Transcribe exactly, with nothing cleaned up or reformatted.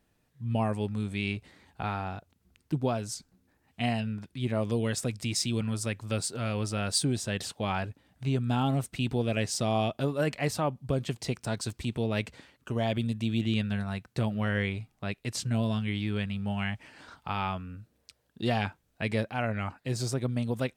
Marvel movie uh, was. And, you know, the worst, like, D C one was, like, the uh, was a Suicide Squad. The amount of people that I saw, like, I saw a bunch of TikToks of people, like, grabbing the D V D and they're like, don't worry, like, it's no longer you anymore. Um, yeah, I guess, I don't know. It's just, like, a mingled, like,